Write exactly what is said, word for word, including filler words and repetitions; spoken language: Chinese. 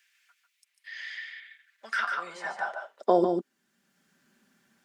我考虑一下吧。哦。